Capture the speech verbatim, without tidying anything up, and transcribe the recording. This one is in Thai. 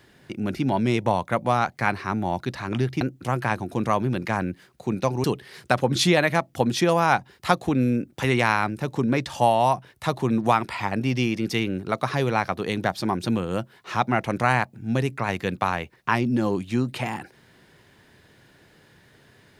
เหมือนที่หมอเมย์บอกครับว่าการหาหมอคือทางเลือกที่ร่างกายของคนเราไม่เหมือนกันคุณต้องรู้จุดแต่ผมเชียร์นะครับผมเชื่อว่าถ้าคุณพยายามถ้าคุณไม่ท้อถ้าคุณวางแผนดีๆจริงๆแล้วก็ให้เวลากับตัวเองแบบสม่ำเสมอฮาล์ฟมาราธอนแรกไม่ได้ไกลเกินไป I know you can